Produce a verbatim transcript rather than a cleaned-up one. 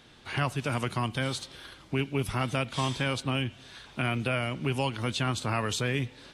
healthy to have a contest. We, we've had that contest now, and uh, we've all got a chance to have our say.